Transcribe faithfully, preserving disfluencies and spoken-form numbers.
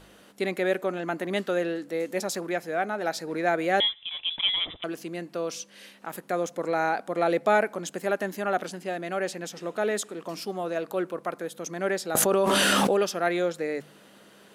tienen que ver con el mantenimiento del, de, de esa seguridad ciudadana, de la seguridad vial, establecimientos afectados por la, por la LEPAR, con especial atención a la presencia de menores en esos locales, el consumo de alcohol por parte de estos menores, el aforo o los horarios de